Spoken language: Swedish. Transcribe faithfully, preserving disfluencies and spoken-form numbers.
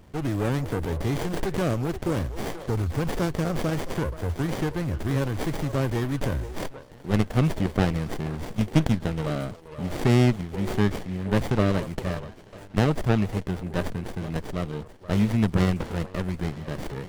We'll be wearing for vacations to come with Prince. Go to prince.com slash trip for free shipping and three hundred sixty-five day returns. When it comes to your finances, you think you've done it all. You've saved, you've researched, you've invested all that you can. Now it's time to take those investments to the next level by using the brand behind every great investor,